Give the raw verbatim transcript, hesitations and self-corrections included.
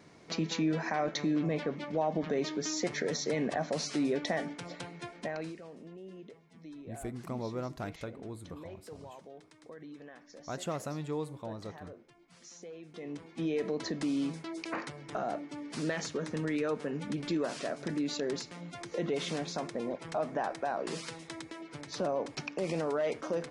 teach you how to make a wobble base with citrus in F L Studio ten. Now you don't need the uh, فکر میکنم با برم تک تک عضو بخوام بچه ها اصلا اینجا عضو میخوام ازتون saved and be able to be uh, messed with and reopened. You do have to have producer's edition or something of that value. So you're going to right click